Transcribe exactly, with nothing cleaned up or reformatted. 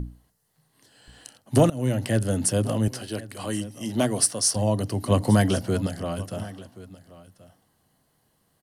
Van-e olyan kedvenced, amit hogyha, ha így, így megosztasz a hallgatókkal, akkor meglepődnek rajta?